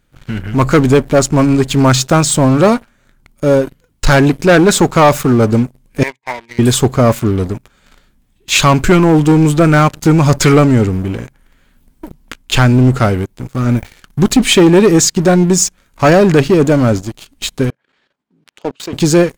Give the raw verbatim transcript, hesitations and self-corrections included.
Hı hı. Maccabi deplasmanındaki maçtan sonra e, terliklerle sokağa fırladım. Ev terliğiyle sokağa fırladım. Şampiyon olduğumuzda ne yaptığımı hatırlamıyorum bile. Kendimi kaybettim falan. Yani bu tip şeyleri eskiden biz hayal dahi edemezdik. İşte top sekize